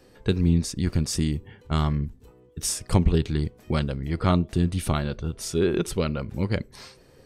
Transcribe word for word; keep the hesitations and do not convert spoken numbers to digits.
that means you can see um, it's completely random. You can't uh, define it. It's uh, it's random. Okay.